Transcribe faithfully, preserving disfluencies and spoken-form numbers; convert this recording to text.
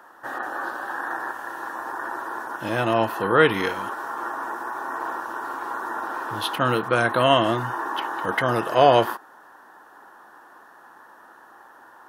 and off the radio. Let's turn it back on, or turn it off.